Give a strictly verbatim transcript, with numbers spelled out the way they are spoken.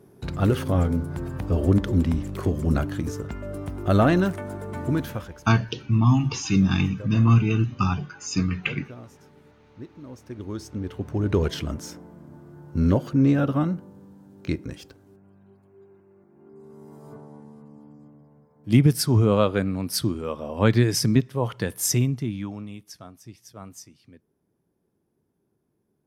Alle Fragen rund um die Corona-Krise. Alleine und mit Fachexperten. At Mount Sinai Memorial Park Cemetery. Mitten aus der größten Metropole Deutschlands. Noch näher dran? Geht nicht. Liebe Zuhörerinnen und Zuhörer, heute ist Mittwoch, der zehnten Juni zweitausendzwanzig mit